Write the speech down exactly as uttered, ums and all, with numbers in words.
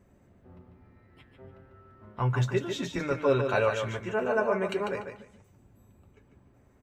Aunque estoy resistiendo todo el calor, si me tiro a la lava me quemaré.